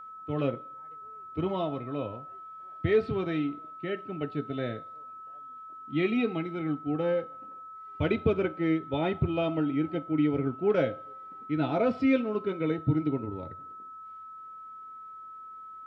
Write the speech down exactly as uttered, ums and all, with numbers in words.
தோழர் திருமாவர்களோ பேசுவதை கேட்கும் பட்சத்தில் எளிய மனிதர்கள் கூட, படிப்பதற்கு வாய்ப்பில்லாமல் இருக்கக்கூடியவர்கள் கூட இந்த அரசியல் நுணுக்கங்களை புரிந்து கொண்டு விடுவார்கள்.